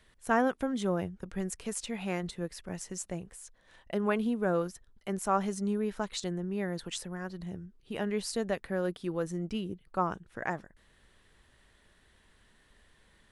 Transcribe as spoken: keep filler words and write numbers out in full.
Silent from joy, the prince kissed her hand to express his thanks, and when he rose and saw his new reflection in the mirrors which surrounded him, he understood that Curlicue was indeed gone forever.